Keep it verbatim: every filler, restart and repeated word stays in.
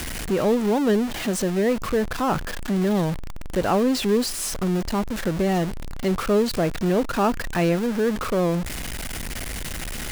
The old woman has a very queer cock, I know, that always roosts on the top of her bed, and crows like no cock I ever heard crow.